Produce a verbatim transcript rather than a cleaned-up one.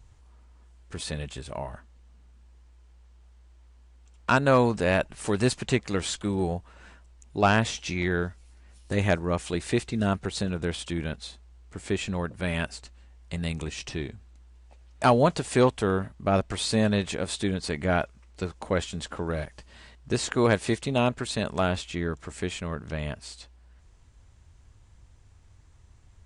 percentages are. I know that for this particular school, last year they had roughly fifty-nine percent of their students proficient or advanced in English two. I want to filter by the percentage of students that got the questions correct. This school had fifty-nine percent last year proficient or advanced.